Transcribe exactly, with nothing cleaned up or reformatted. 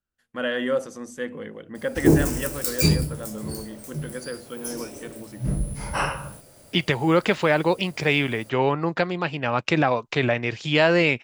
Maravillosos, son secos igual. Me encanta que sean viejos y todavía sigan tocando, como que encuentro que ese es el sueño de cualquier músico. Y te juro que fue algo increíble. Yo nunca me imaginaba que la, que la energía de,